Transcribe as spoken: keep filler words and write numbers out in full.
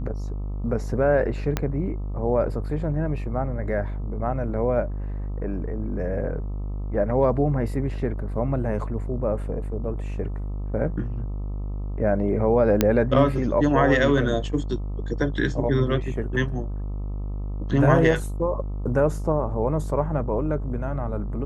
بس بس بقى الشركة دي، هو سكسيشن هنا مش بمعنى نجاح، بمعنى اللي هو ال ال يعني هو ابوهم هيسيب الشركة، فهم اللي هيخلفوه بقى في في إدارة الشركة، فاهم؟ مم. يعني هو العيلة دي اه ده في تقييمه الأب هو عالي اللي قوي، كان، انا شفت كتبت اسمه هو كده مدير دلوقتي، الشركة. تقييمه تقييمه ده عالي يا قوي. اسطى ده يا اسطى هو انا الصراحة انا بقول لك بناء على البلوت